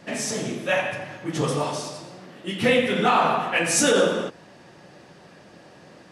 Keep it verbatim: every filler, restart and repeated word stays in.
and save that which was lost. He came to love and serve